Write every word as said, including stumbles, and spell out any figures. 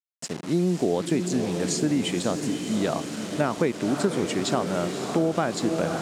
英国最知名的私立学校之一啊。那会读这所学校呢，多半是本